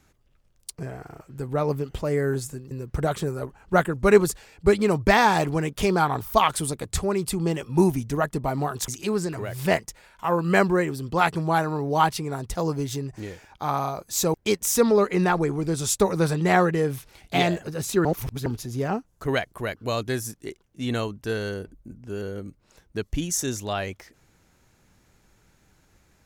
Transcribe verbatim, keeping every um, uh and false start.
uh, the relevant players the, in the production of the record. But it was, but you know, Bad, when it came out on Fox, it was like a twenty-two minute movie directed by Martin Scorsese. It was an Correct. event. I remember it. It was in black and white. I remember watching it on television. Yeah. Uh, so it's similar in that way, where there's a story, there's a narrative and yeah. a series of performances. Yeah. Correct. Correct. Well, there's, you know, the the the piece is like.